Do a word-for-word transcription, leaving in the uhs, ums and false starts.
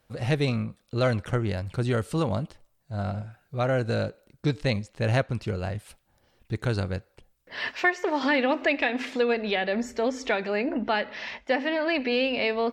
having learned Korean, because you're fluent, uh, what are the good things that happened to your life because of it? First of all, I don't think I'm fluent yet. I'm still struggling, but definitely being able